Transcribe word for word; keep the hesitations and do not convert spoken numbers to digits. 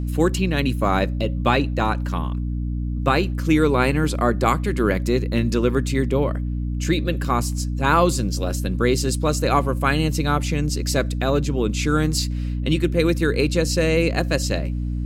fourteen ninety-five at Byte dot com. Byte clear aligners are doctor-directed and delivered to your door. Treatment costs thousands less than braces, plus they offer financing options, accept eligible insurance, and you could pay with your H S A, F S A.